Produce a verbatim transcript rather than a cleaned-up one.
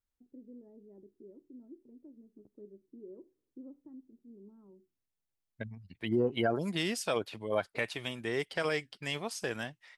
privilegiada que eu, que não enfrenta as mesmas coisas que eu, e vou ficar me sentindo mal. E, e além disso, ela, tipo, ela quer te vender que ela é que nem você, né?